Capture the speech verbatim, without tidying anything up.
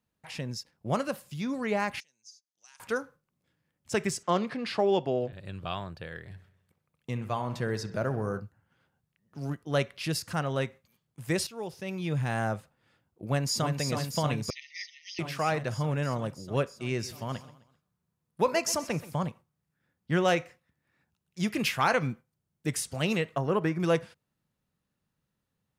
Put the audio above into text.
reactions, one of the few reactions, laughter. It's like this uncontrollable. Yeah, involuntary. Involuntary is a better word. Re like just kind of like visceral thing you have when something when is funny. But you tried to hone in on like what is funny. What makes something funny? You're like, you can try to explain it a little bit. You can be like,